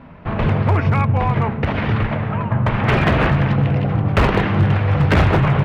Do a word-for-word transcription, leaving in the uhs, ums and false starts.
Push up on them!